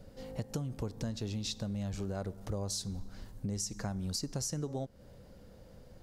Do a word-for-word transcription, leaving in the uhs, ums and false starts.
É tão importante a gente também ajudar o próximo nesse caminho. Se está sendo bom